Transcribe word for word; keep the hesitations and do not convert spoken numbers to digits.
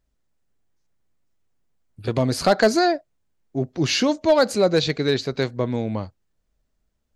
ובמשחק הזה, הוא, הוא שוב פורץ לדשא כדי להשתתף במהומה.